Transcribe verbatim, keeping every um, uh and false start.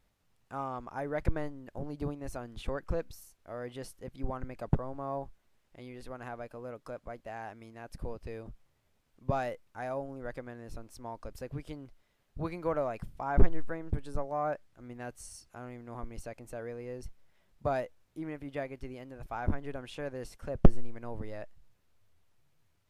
Um, I recommend only doing this on short clips, or just if you want to make a promo and you just want to have like a little clip like that. I mean, that's cool too. But I only recommend this on small clips. Like we can, we can go to like five hundred frames, which is a lot. I mean, that's, I don't even know how many seconds that really is. But even if you drag it to the end of the five hundred, I'm sure this clip isn't even over yet.